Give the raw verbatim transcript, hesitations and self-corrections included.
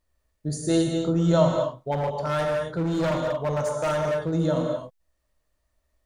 You say clear. One more time. Clear. One last time. Clear.